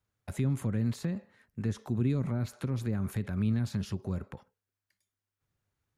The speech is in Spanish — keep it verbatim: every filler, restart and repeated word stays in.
La investigación forense descubrió rastros de anfetaminas en su cuerpo.